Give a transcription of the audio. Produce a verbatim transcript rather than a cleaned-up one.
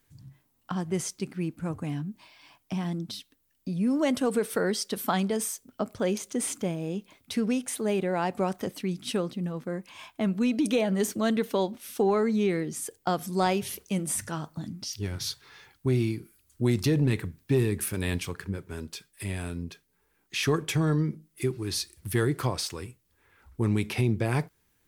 uh, this degree program. And you went over first to find us a place to stay. Two weeks later, I brought the three children over, and we began this wonderful four years of life in Scotland. Yes. We we did make a big financial commitment, and short term, it was very costly. When we came back,